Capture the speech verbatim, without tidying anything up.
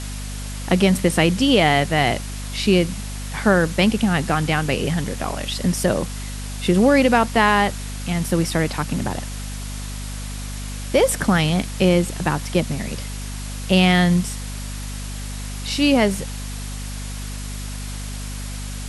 against this idea that she had, her bank account had gone down by eight hundred dollars. And so she was worried about that. And so we started talking about it. This client is about to get married. And she has